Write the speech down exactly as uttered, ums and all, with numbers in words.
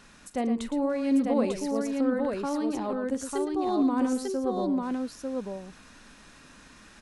Stentorian voice was heard calling out the simple monosyllable.